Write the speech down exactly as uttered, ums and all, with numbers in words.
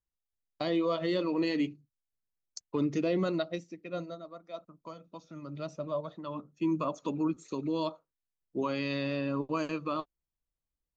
ايوه، هي الاغنيه دي. كنت دايما احس كده ان انا برجع تلقائي الفصل المدرسه بقى، واحنا واقفين بقى في طابور الصباح، وواقف بقى